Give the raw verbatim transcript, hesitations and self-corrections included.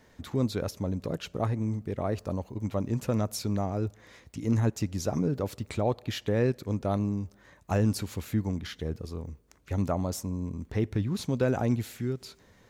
Touren zuerst mal im deutschsprachigen Bereich, dann auch irgendwann international die Inhalte gesammelt, auf die Cloud gestellt und dann allen zur Verfügung gestellt. Also wir haben damals ein Pay-per-Use-Modell eingeführt.